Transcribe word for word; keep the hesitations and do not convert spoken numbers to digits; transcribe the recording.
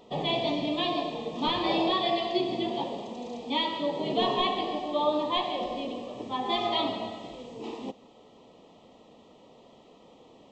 Sasa nilimanya maana imara ni ulisi duka. Nyato kuiba haki kuwaona haki usiri. Sasa